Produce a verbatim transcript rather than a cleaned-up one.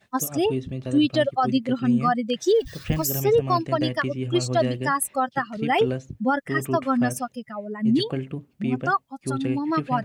तो उसले आपको इसमें ज़्यादा ट्विटर बताने की कोई दिक्कत अधिग्रहण नहीं है। गरेदेखि तो फ्रेंड्स अगर हम कसरी ऐसे मानते हैं कम्पनीका दैट इज यहाँ उत्कृष्ट हो जाएगा विकासकर्ताहरूलाई थ्री प्लस टू बर्खास्त रूट गर्न फाइव सकेका होलान् इज नि? इक्वल टू पी म बाई त क्यू हो जाएगा। अचम्ममा क्योंकि